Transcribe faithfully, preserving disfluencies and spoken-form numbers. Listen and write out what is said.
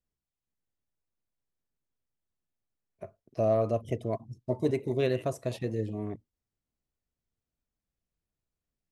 D'a- D'après toi, on peut découvrir les faces cachées des gens. Ouais.